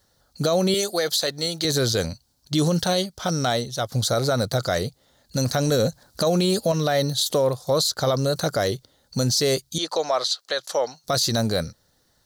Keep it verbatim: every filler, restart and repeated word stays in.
गावनि वेबसाइटनि गेजेरजों दिहुनथाय फाननाय जाफुंसार जानो थाखाय नोंथांनो गावनि अनलाइन स्ट'र ह'स्ट खालामनो थाखाय मोनसे ई-कमार्स प्लेटफर्म बासिनांगोन।